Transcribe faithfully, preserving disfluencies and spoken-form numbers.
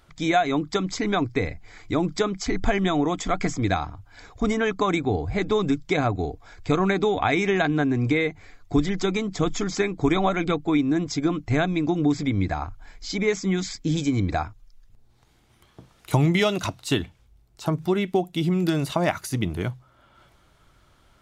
기아 영 점 칠 명대 영 점 칠팔 명으로 추락했습니다. 혼인을 꺼리고 해도 늦게 하고 결혼해도 아이를 안 낳는 게 고질적인 저출생 고령화를 겪고 있는 지금 대한민국 모습입니다. 씨비에스 뉴스 이희진입니다. 경비원 갑질, 참 뿌리 뽑기 힘든 사회 악습인데요.